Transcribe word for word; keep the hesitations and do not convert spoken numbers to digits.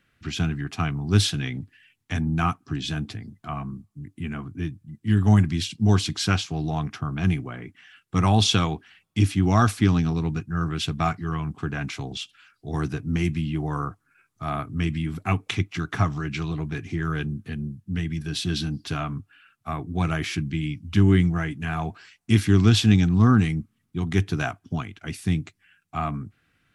percent of your time listening and not presenting. Um, you know, it, you're going to be more successful long-term anyway, but also if you are feeling a little bit nervous about your own credentials, or that maybe you're, uh, maybe you've outkicked your coverage a little bit here, and, and maybe this isn't um, uh, what I should be doing right now. If you're listening and learning, you'll get to that point. I think um,